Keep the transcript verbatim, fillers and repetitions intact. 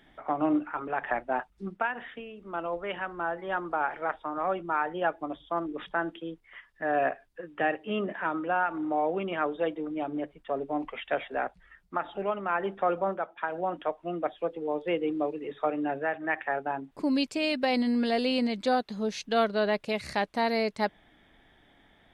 آنان حمله کرده. برخی منابع هم محلی هم به رسانه‌های محلی افغانستان گفتند که در این حمله معاون حوزه دومی امنیتی طالبان کشته شده است. مسئولان محلی طالبان در پروان تاکنون به صورت واضح در این مورد اظهار نظر نکردند. کمیته بین المللی نجات هشدار داده که خطر تب...